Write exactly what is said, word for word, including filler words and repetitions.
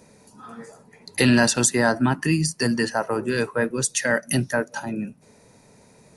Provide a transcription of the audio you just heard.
Es la sociedad matriz del desarrollo de juegos Chair Entertainment.